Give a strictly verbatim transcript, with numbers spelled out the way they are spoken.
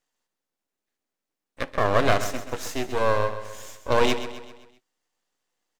Epá, olha, assim parecido ao, ao hip